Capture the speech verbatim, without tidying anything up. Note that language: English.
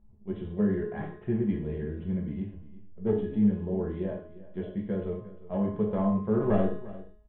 which is where your activity layer is going to be. I bet you it's even lower yet, just because of how we put down fertilizer.